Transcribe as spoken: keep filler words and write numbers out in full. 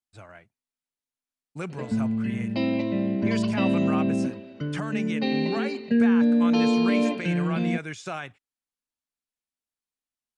All right. Liberals helped create it. Here's Calvin Robinson turning it right back on this race baiter on the other side.